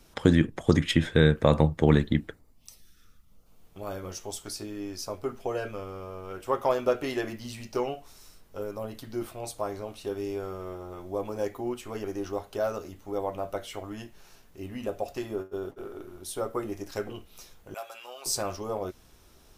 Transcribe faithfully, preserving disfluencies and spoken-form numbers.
produ- productif, euh, pardon, pour l'équipe. Ouais, bah, je pense que c'est c'est un peu le problème. Euh, tu vois, quand Mbappé il avait dix-huit ans, euh, dans l'équipe de France par exemple, il y avait, euh, ou à Monaco, tu vois, il y avait des joueurs cadres, ils pouvaient avoir de l'impact sur lui. Et lui, il apportait euh, euh, ce à quoi il était très bon. Là maintenant, c'est un joueur